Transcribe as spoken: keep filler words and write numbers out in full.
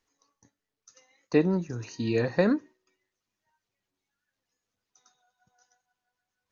Didn't you hear him?